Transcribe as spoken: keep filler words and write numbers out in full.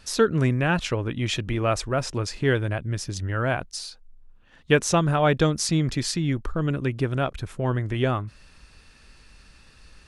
Certainly natural that you should be less restless here than at Missus Murette's. Yet somehow I don't seem to see you permanently given up to forming the young.